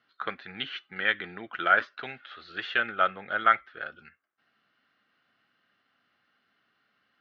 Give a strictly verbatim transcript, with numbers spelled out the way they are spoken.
konnte nicht mehr genug Leistung zur sicheren Landung erlangt werden.